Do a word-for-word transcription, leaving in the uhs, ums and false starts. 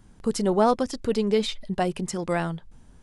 Put in a well-buttered pudding dish and bake until brown.